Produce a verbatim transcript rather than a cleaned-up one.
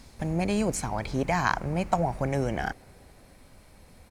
มันไม่ได้หยุดเสาร์อาทิตย์อ่ะมันไม่ตรงกับคนอื่นอ่ะ